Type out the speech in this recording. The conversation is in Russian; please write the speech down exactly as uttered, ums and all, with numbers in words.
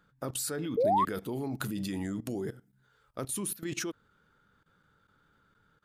абсолютно не готовым к ведению боя. Отсутствие четкого